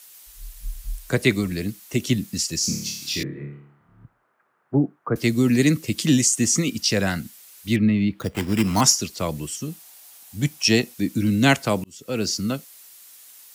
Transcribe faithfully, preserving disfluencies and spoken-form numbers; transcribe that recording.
kategorilerin tekil listesini içeriyor. Bu kategorilerin tekil listesini içeren bir nevi kategori master tablosu, bütçe ve ürünler tablosu arasında